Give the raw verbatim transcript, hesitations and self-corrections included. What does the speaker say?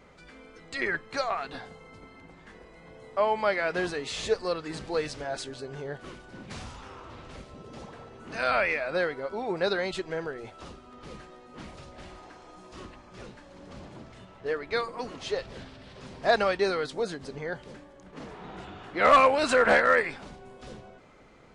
Dear God! Oh my God, there's a shitload of these Blaze Masters in here. Oh yeah, there we go. Ooh, another ancient memory. There we go. Oh shit. I had no idea there was wizards in here. You're a wizard, Harry!